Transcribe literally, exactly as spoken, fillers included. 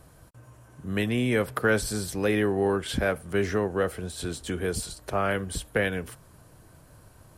Many of Kress's later works have visual references to his time spanning